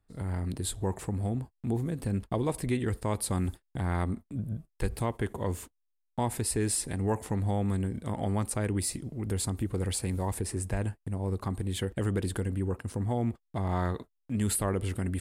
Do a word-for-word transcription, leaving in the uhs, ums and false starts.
um, this work from home movement. And I would love to get your thoughts on um, the topic of offices and work from home. And on one side, we see there's some people that are saying the office is dead. You know, all the companies are, everybody's going to be working from home. Uh, new startups are going to be